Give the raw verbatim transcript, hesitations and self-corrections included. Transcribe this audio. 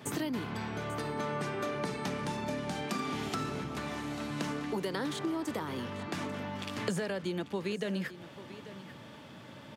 Strani. V današnji oddaji zaradi napovedanih